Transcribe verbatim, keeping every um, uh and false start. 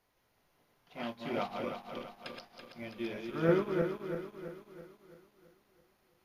channel two output. I'm going to do this.